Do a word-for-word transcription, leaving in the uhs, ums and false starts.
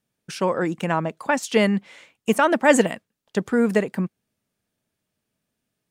social or economic question, it's on the president to prove that it can.